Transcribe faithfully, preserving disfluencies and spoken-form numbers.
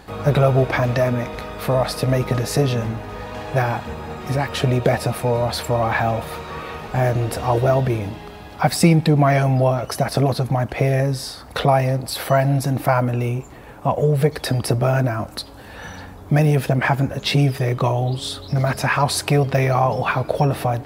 a global pandemic for us to make a decision that is actually better for us, for our health and our well-being. I've seen through my own works that a lot of my peers, clients, friends and family are all victim to burnout. Many of them haven't achieved their goals, no matter how skilled they are or how qualified